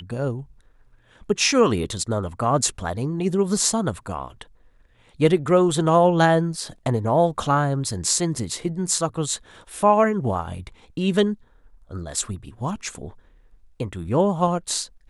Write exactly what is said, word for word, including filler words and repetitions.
to go. But surely it is none of God's planning, neither of the Son of God. Yet it grows in all lands and in all climes, and sends its hidden suckers far and wide, even, unless we be watchful, into your hearts